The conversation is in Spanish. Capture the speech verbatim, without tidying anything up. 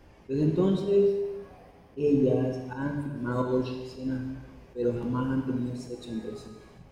Desde entonces, ellas han filmado ocho escenas, pero jamás han tenido sexo entre sí.